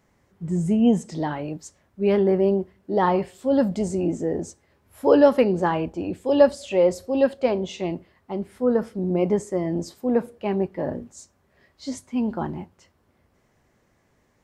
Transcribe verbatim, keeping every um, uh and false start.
diseased lives. We are living life full of diseases, full of anxiety, full of stress, full of tension, and full of medicines, full of chemicals. Just think on it.